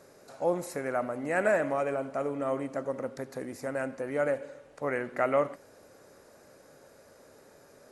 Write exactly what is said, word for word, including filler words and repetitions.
once de la mañana. Hemos adelantado una horita con respecto a ediciones anteriores por el calor.